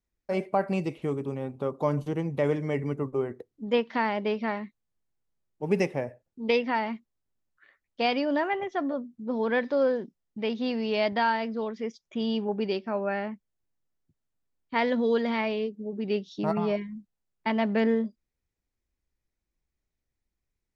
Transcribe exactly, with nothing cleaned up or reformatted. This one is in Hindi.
एक पार्ट नहीं देखी होगी तूने, the Conjuring devil made me to do it. देखा है देखा है वो भी देखा है। देखा है, कह रही हूँ ना मैंने, सब हॉरर तो देखी हुई है। द एग्जोर्सिस्ट थी, वो भी देखा हुआ है। हेल होल है एक, वो भी देखी हुई है। हाँ एनाबेल।